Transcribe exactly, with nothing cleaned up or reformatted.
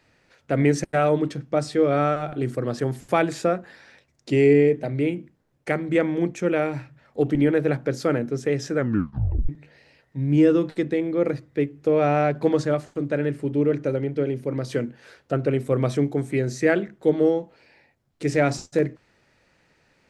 También se ha dado mucho espacio a la información falsa, que también cambia mucho las opiniones de las personas. Entonces, ese también miedo que tengo respecto a cómo se va a afrontar en el futuro el tratamiento de la información, tanto la información confidencial como qué se va a hacer